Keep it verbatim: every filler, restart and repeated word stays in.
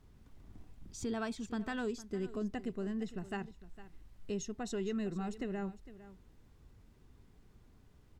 Se lavais os pantalois, te de conta que poden desplazar. Eso pasoulle meu irmão este brao.